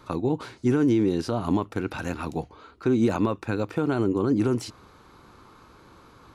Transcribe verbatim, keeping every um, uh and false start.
하고 이런 의미에서 암호화폐를 발행하고 그리고 이 암호화폐가 표현하는 거는 이런